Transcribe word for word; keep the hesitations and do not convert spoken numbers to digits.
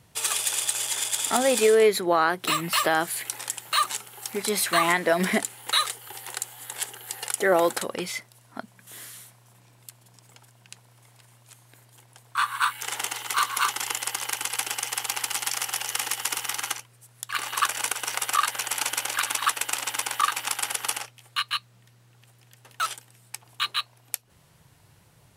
All they do is walk and stuff. They're just random. They're old toys.